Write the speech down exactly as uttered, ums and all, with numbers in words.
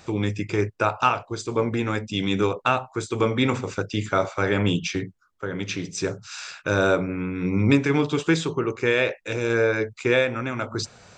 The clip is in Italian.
un'etichetta, ah, questo bambino è timido, ah, questo bambino fa fatica a fare amici, fare amicizia. Ehm, mentre molto spesso quello che è, eh, che è non è una questione